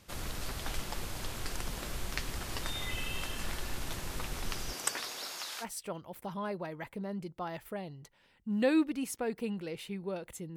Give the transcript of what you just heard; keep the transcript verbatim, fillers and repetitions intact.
Restaurant off the highway recommended by a friend. Nobody spoke English who worked in